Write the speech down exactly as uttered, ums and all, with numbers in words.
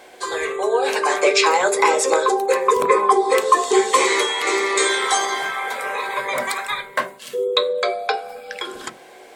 Learn more about their child's asthma.